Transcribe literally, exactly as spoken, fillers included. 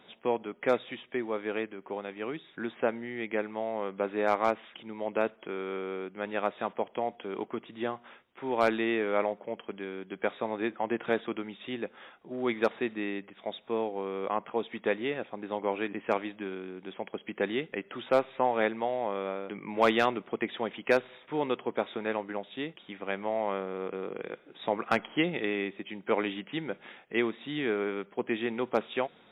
transport de cas suspects ou avérés de coronavirus. Le SAMU également euh, basé à Arras qui nous mandate euh, de manière assez importante euh, au quotidien pour aller euh, à l'encontre de, de personnes en, dé, en détresse au domicile ou exercer des, des transports euh, intra-hospitaliers afin de désengorger les services de, de centres hospitaliers. Et tout ça sans réellement euh, de moyens de protection efficaces pour notre personnel ambulancier qui vraiment euh, semble inquiet et c'est une peur légitime et aussi euh, protéger nos patients.